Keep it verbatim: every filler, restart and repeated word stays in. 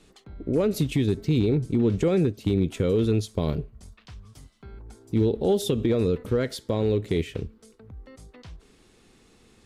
Once you choose a team, you will join the team you chose and spawn. You will also be on the correct spawn location.